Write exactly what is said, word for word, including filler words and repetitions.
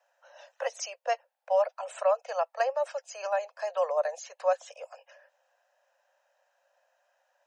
Precipe por alfronti la plej malfacilajn kaj dolorajn situaciojn.